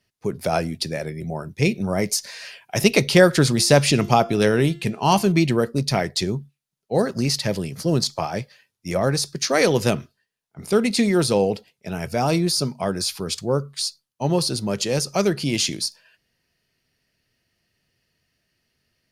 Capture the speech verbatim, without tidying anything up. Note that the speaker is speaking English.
put value to that anymore. And Peyton writes, I think a character's reception and popularity can often be directly tied to, or at least heavily influenced by, the artist's portrayal of them. I'm thirty-two years old, and I value some artists' first works almost as much as other key issues.